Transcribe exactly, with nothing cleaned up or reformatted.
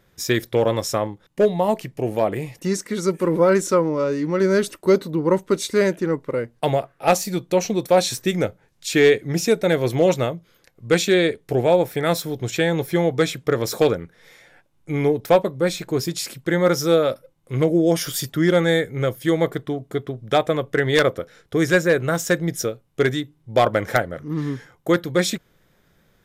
се и втора насам. По-малки провали. Ти искаш за провали само, а има ли нещо, което добро впечатление ти направи? Ама аз и до, точно до това ще стигна, че Мисията невъзможна беше провал в финансово отношение, но филмът беше превъзходен. Но това пък беше класически пример за много лошо ситуиране на филма като, като дата на премиерата. Той излезе една седмица преди Барбенхаймер, mm-hmm. което беше